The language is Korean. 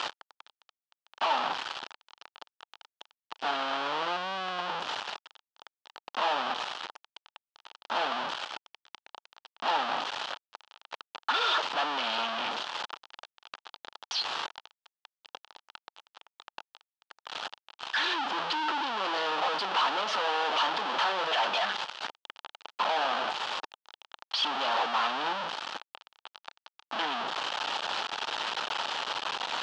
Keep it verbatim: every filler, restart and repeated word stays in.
반도 못하는 것 아니야? 어, 신기하고 많이. 응.